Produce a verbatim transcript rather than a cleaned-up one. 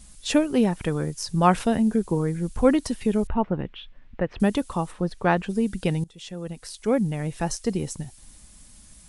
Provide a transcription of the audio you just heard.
Shortly afterwards, Marfa and Grigori reported to Fyodor Pavlovich that Smerdjakov was gradually beginning to show an extraordinary fastidiousness.